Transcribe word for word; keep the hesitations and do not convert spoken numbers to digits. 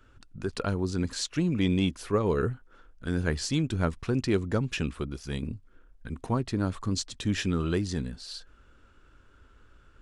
that I was an extremely neat thrower, and that I seemed to have plenty of gumption for the thing, and quite enough constitutional laziness.